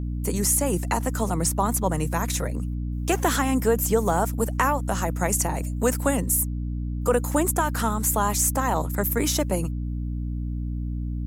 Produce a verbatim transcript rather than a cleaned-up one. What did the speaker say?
that use safe, ethical, and responsible manufacturing. Get the high-end goods you'll love without the high price tag with Quince. Go to quince dot com slash style for free shipping